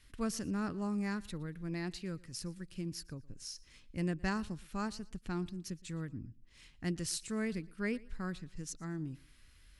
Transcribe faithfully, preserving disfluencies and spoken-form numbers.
Was it not long afterward when Antiochus overcame Scopas in a battle fought at the fountains of Jordan, and destroyed a great part of his army?